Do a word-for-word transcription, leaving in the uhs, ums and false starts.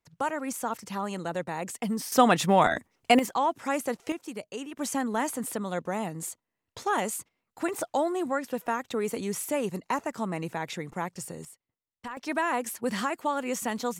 buttery soft Italian leather bags, and so much more. And is all priced at fifty to eighty percent less than similar brands. Plus, Quince only works with factories that use safe and ethical manufacturing practices. Pack your bags with high-quality essentials